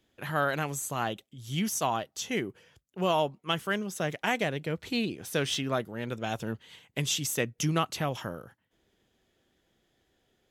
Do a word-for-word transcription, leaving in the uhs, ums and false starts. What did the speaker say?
her and I was like, you saw it too. Well, my friend was like, I gotta go pee. So she like ran to the bathroom and she said, do not tell her.